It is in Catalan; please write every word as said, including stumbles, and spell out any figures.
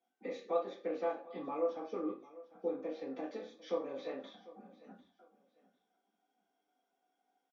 Es pot expressar en valors absoluts o en percentatges sobre el cens.